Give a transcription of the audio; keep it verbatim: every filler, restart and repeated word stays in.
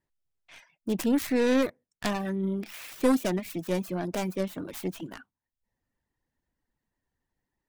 你平时嗯休闲的时间喜欢干些什么事情呢？